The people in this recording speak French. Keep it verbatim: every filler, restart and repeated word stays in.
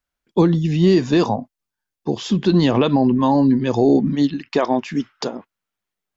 Olivier Véran, pour soutenir l'amendement numéro mille quarante-huit.